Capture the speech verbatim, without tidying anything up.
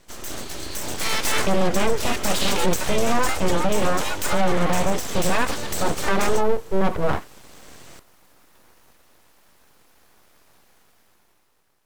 El evento fue transmitido en vivo y en horario estilar por Paramount Network.